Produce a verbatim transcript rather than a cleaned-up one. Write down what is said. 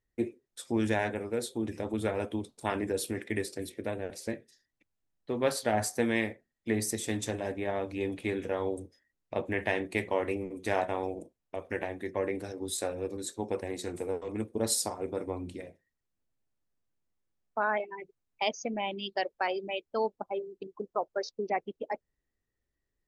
School जाया करता था। स्कूल इतना कुछ ज्यादा दूर था नहीं, दस मिनट के डिस्टेंस पे था घर से। तो बस रास्ते में प्ले स्टेशन चला गया, गेम खेल रहा हूँ, अपने टाइम के अकॉर्डिंग जा रहा हूँ, अपने टाइम के अकॉर्डिंग घर घुस जाता था, तो किसी को पता नहीं चलता था। और मैंने पूरा साल भर बंक किया है। वाह यार, ऐसे मैं नहीं कर पाई। मैं तो भाई बिल्कुल प्रॉपर स्कूल जाती थी।